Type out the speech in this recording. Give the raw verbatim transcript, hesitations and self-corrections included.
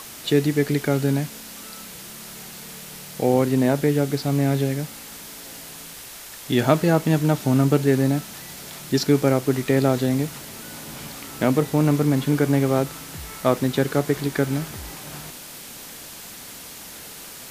चेदी पे क्लिक कर देना है और ये नया पेज आपके सामने आ जाएगा। यहाँ पे आपने अपना फ़ोन नंबर दे देना है जिसके ऊपर आपको डिटेल आ जाएंगे। यहाँ पर फ़ोन नंबर मेंशन करने के बाद आपने चरखा पे क्लिक करना है।